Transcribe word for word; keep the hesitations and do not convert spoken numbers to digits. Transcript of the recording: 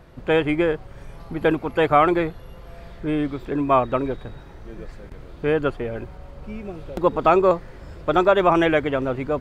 ਕੁੱਤੇ ਸੀਗੇ ਵੀ ਤੈਨੂੰ ਕੁੱਤੇ ਖਾਣਗੇ ਵੀ ਤੈਨੂੰ ਮਾਰ ਦੇਣਗੇ ਉੱਥੇ। ਫਿਰ ਦੱਸਿਆ ਇਹਨੇ ਕੀ ਮੰਗ ਕੋਈ ਪਤੰਗ ਪਤੰਗਾਂ ਦੇ ਬਹਾਨੇ ਲੈ ਕੇ ਜਾਂਦਾ ਸੀਗਾ।